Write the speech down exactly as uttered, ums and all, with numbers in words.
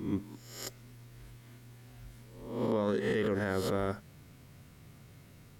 well, they don't have uh,